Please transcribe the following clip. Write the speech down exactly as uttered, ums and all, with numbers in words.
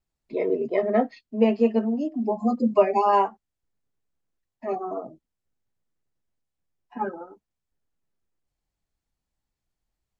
क्या मिल गया मतलब, मैं क्या करूंगी, एक बहुत बड़ा। हाँ हाँ।